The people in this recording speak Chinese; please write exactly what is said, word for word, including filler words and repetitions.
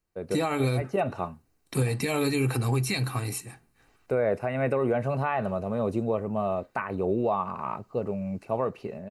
对对，第二个，不太健康。对，第二个就是可能会健康一些。对，它因为都是原生态的嘛，它没有经过什么大油啊，各种调味儿品。